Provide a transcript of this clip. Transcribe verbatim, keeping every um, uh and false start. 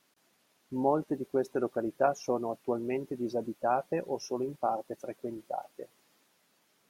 Molte di queste località sono attualmente disabitate o solo in parte frequentate.